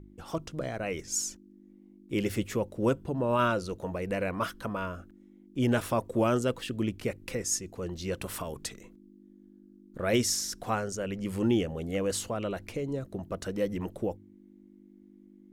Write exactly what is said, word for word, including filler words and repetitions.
Hotuba ya rais ilifichua kuwepo mawazo kwamba idara ya mahakama inafaa kuanza kushughulikia kesi kwa njia tofauti. Rais kwanza alijivunia mwenyewe swala la Kenya kumpata jaji mkuu